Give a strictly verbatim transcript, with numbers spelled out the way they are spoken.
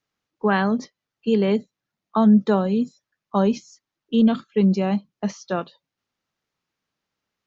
Gweld, gilydd, ond doedd, oes, un o'ch ffrindiau, ystod.